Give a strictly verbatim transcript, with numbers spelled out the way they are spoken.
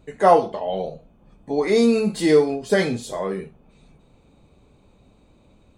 教導，不應就聖水。